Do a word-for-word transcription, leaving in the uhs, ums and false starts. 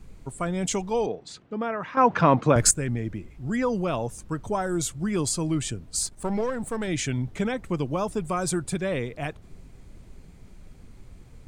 For financial goals, no matter how complex they may be. Real wealth requires real solutions. For more information, connect with a wealth advisor today at